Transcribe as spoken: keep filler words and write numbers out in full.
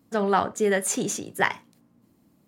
这种老街的气息在。